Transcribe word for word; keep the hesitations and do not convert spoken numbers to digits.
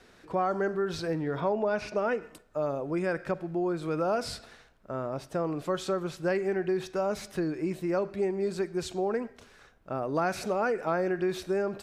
Choir members in your home last night, uh, we had a couple boys with us. Uh, I was telling them the first service, they introduced us to Ethiopian music this morning. Uh, last night, I introduced them to